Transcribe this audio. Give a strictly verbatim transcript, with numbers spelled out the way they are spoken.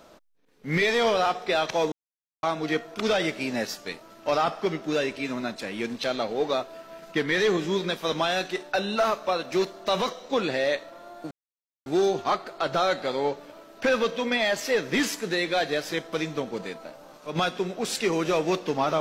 मेरे और आपके आका और मुझे पूरा यकीन है इस पे, और आपको भी पूरा यकीन होना चाहिए, इंशाल्लाह होगा, कि मेरे हुजूर ने फरमाया कि अल्लाह पर जो तवक्कुल है वो हक अदा करो, फिर वो तुम्हें ऐसे रिस्क देगा जैसे परिंदों को देता है। फरमाया तुम उसके हो जाओ, वो तुम्हारा